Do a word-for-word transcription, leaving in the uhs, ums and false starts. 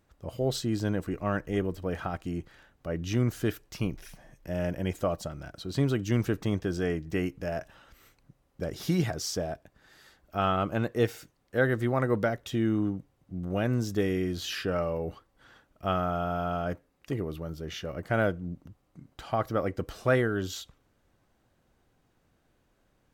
the whole season if we aren't able to play hockey by June fifteenth. And any thoughts on that? So it seems like June fifteenth is a date that that he has set. Um, and if, Eric, if you want to go back to Wednesday's show, uh, I think it was Wednesday's show, I kind of talked about like the players